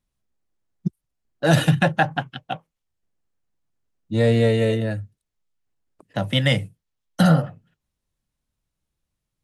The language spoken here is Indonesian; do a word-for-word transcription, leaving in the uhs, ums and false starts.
Iya, iya, iya, iya. Tapi nih,